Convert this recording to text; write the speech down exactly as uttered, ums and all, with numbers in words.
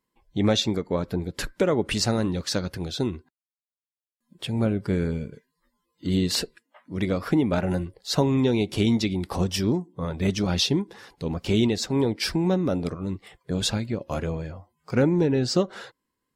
임하신 것과 같은 그 특별하고 비상한 역사 같은 것은 정말 그 이 우리가 흔히 말하는 성령의 개인적인 거주, 어, 내주하심, 또 막 개인의 성령 충만만으로는 묘사하기 어려워요. 그런 면에서